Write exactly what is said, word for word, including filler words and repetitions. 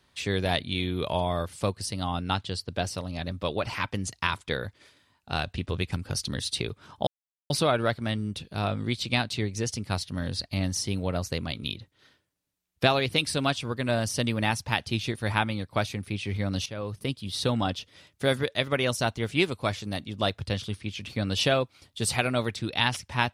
sure that you are focusing on not just the best-selling item, but what happens after uh, people become customers too. Also, I'd recommend uh, reaching out to your existing customers and seeing what else they might need. Valerie, thanks so much. We're going to send you an Ask Pat t-shirt for having your question featured here on the show. Thank you so much. For every, everybody else out there, if you have a question that you'd like potentially featured here on the show, just head on over to ask pat